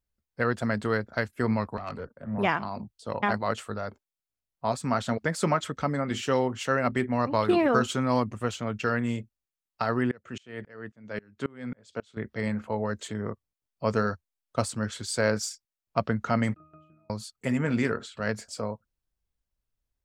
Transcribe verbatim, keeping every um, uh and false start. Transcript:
every time I do it, I feel more grounded and more yeah. calm. So yeah. I vouch for that. Awesome, Asha. Thanks so much for coming on the show, sharing a bit more Thank about you. your personal and professional journey. I really appreciate everything that you're doing, especially paying forward to other customer success, up and coming professionals, and even leaders, right? So